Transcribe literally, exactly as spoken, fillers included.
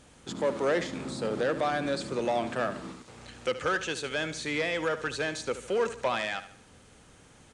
Corporations, so they're buying this for the long term. The purchase of M C A represents the fourth buyout